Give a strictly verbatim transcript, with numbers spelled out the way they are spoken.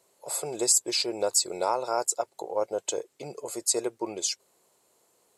Offen lesbische Nationalratsabgeordnete inoffizielle Bundessprache.